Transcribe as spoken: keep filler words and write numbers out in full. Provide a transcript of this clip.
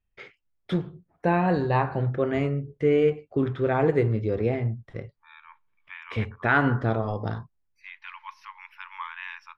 tutta la componente culturale del Medio Oriente, Vero, vero, che è ecco, tanta roba. sì, te lo posso confermare